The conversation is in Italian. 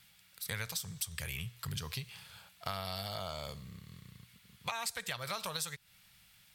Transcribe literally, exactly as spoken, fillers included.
in realtà sono son carini come giochi. Uh, ma aspettiamo, tra l'altro adesso che